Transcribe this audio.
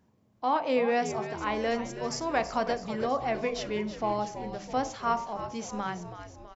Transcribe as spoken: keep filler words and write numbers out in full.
All areas of the islands also recorded below average rainfalls in the first half of this month.